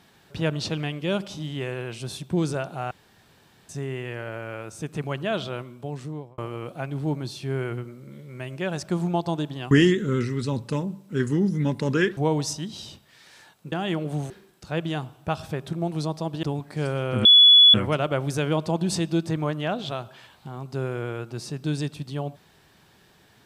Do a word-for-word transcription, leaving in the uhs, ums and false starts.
Pierre-Michel Menger, qui, euh, je suppose, a, a ces, euh, ces témoignages. Bonjour euh, à nouveau, Monsieur Menger. Est-ce que vous m'entendez bien? Oui, euh, je vous entends. Et vous, vous m'entendez? Moi aussi. Bien, et on vous... Très bien, parfait. Tout le monde vous entend bien. Donc, euh, euh, voilà, bah, vous avez entendu ces deux témoignages hein, de, de ces deux étudiants